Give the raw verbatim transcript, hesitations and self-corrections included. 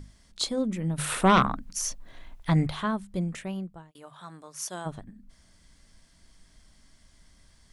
children of France, and have been trained by your humble servant.